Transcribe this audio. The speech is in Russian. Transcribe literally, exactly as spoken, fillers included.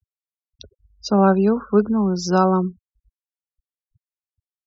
Соловьев выгнал из зала.